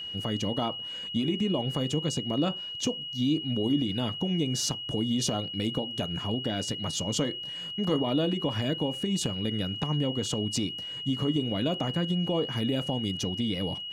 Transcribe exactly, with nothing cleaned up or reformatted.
浪費咗噶，而呢啲浪費咗嘅食物咧，足以每年啊供應十倍以上美國人口嘅食物所需。咁佢話咧，呢個係一個非常令人擔憂嘅數字，而佢認為咧，大家應該喺呢一方面做啲嘢。